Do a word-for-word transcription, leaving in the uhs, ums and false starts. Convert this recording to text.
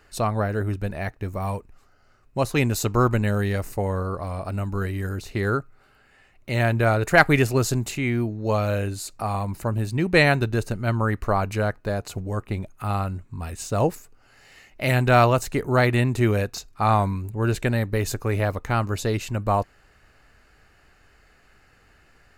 songwriter who's been active out mostly in the suburban area for uh, a number of years here. And uh, the track we just listened to was um, from his new band, the Distant Memory Project. That's Working on Myself. And uh, let's get right into it. Um, we're just going to basically have a conversation about